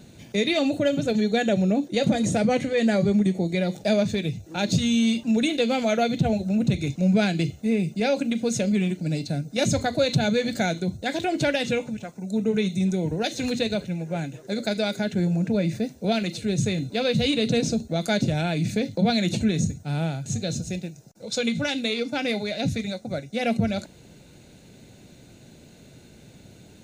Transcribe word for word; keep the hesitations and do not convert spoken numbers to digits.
eri omukulembeze mu Uganda muno yapangisa abantu bena abo bemuli kwogera abafere ati mulinde mama alwa bita mu mutege mu mbande eh yawo ku deposit ya milioni kumi na tano yasoka kweta abebikado yakata omukyalo ayitero kubita ku luguudo lw'edindoolo lwaki mutega ku mubanda ebikado akato oyo muntu waife obanga ekitulese eno yaba itayire teso wakati ah ife obanga ekitulese ah siga sente so ni plan neyo mpano ya feeling akubali yara kubona